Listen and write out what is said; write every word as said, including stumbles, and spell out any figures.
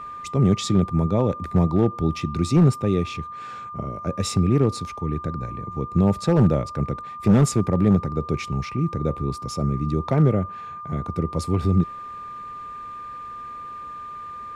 Что мне очень сильно помогало, помогло получить друзей настоящих, ассимилироваться в школе и так далее. Вот. Но в целом, да, скажем так, финансовые проблемы тогда точно ушли. Тогда появилась та самая видеокамера, которая позволила мне...